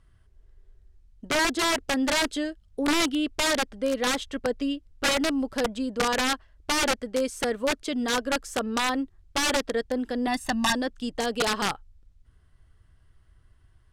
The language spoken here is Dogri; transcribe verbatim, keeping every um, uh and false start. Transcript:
दो ज्हार पंदरां च, उ'नें गी भारत दे राश्ट्रपति प्रणब मुखर्जी द्वारा भारत दे सर्वोच्च नागरक सम्मान भारत रत्न कन्नै सम्मानत कीता गेआ हा।